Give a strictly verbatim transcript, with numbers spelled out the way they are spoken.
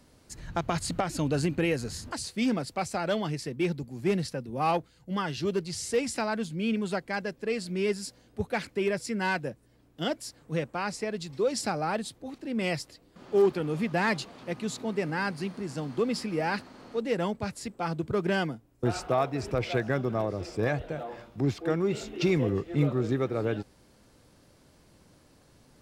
a participação das empresas. As firmas passarão a receber do governo estadual uma ajuda de seis salários mínimos a cada três meses por carteira assinada. Antes, o repasse era de dois salários por trimestre. Outra novidade é que os condenados em prisão domiciliar poderão participar do programa. O Estado está chegando na hora certa, buscando estímulo, inclusive através de